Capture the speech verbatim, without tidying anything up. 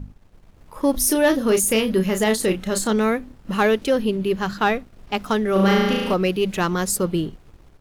খুবছুৰট হৈছে দুহেজাৰ চৈধ্য চনৰ ভাৰতীয় হিন্দী ভাষাৰ এখন ৰোমান্টিক কমেডী ড্ৰামা ছবি।